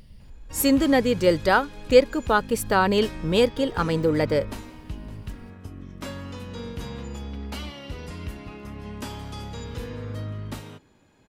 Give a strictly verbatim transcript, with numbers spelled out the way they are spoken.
சிந்து நதி டெல்டா தெற்கு பாகிஸ்தானில் மேற்கில் அமைந்துள்ளது.